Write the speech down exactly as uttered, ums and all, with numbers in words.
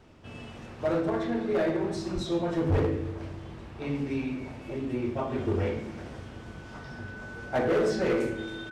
But unfortunately, I don't see so much of it in the in the public domain. I dare say